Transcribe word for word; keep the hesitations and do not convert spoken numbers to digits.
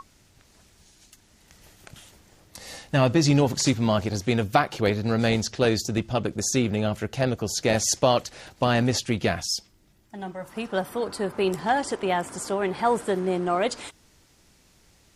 Now, a busy Norfolk supermarket has been evacuated and remains closed to the public this evening after a chemical scare sparked by a mystery gas. A number of people are thought to have been hurt at the Asda store in Helsden near Norwich.